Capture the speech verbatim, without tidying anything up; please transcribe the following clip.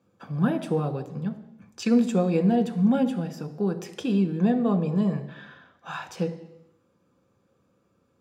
정말 좋아하거든요. 지금도 좋아하고 옛날에 정말 좋아했었고, 특히 이 Remember Me는 와, 제